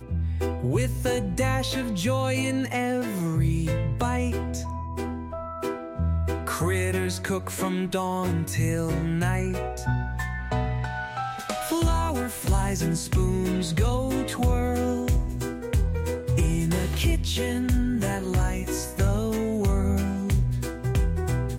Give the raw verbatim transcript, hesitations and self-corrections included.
with a dash of joy in every bite. Critters cook from dawn till night. Flour flies and spoons go twirl in a kitchen that lights the world.